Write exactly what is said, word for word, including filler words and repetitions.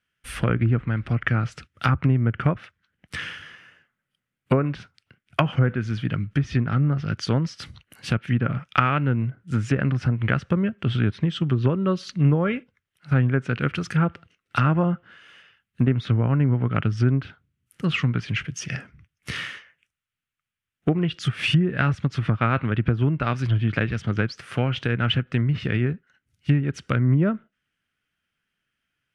Folge hier auf meinem Podcast Abnehmen mit Kopf. Und auch heute ist es wieder ein bisschen anders als sonst. Ich habe wieder A, einen sehr interessanten Gast bei mir. Das ist jetzt nicht so besonders neu. Das habe ich in letzter Zeit öfters gehabt. Aber in dem Surrounding, wo wir gerade sind, das ist schon ein bisschen speziell. Um nicht zu viel erstmal zu verraten, weil die Person darf sich natürlich gleich erstmal selbst vorstellen, aber ich habe den Michael hier jetzt bei mir.